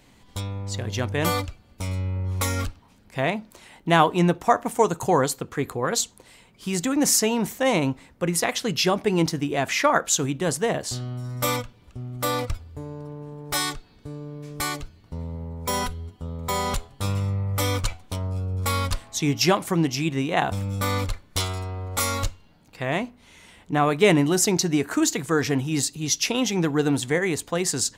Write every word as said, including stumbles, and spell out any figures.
See how I jump in? Okay. Now, in the part before the chorus, the pre-chorus, he's doing the same thing, but he's actually jumping into the F sharp, so he does this. So you jump from the G to the F. Okay? Now again, in listening to the acoustic version, he's, he's changing the rhythms various places